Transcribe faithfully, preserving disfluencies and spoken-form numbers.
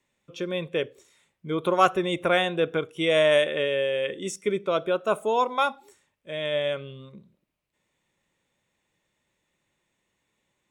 Velocemente lo trovate nei trend per chi è eh, iscritto alla piattaforma. Ehm,